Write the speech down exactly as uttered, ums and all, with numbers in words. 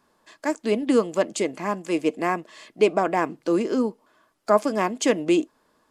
các tuyến đường vận chuyển than về Việt Nam để bảo đảm tối ưu, có phương án chuẩn bị